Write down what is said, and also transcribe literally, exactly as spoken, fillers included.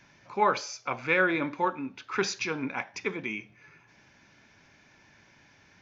Of course, a very important Christian activity